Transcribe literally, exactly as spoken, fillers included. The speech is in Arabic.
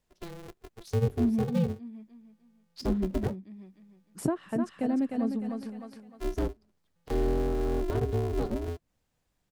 مهم. صح كده؟ صح، انت كلامك مظبوط.